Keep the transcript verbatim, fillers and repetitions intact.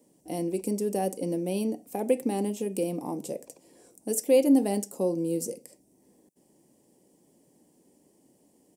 And we can do that in the main Fabric Manager game object. Let's create an event called music.